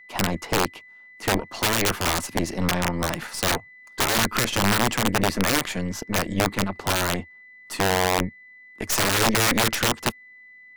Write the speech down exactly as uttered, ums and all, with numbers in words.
can I take to apply your philosophies in my own life? So, I'm a Christian. Let me try to give you some actions that you can apply to accelerate your, your trip to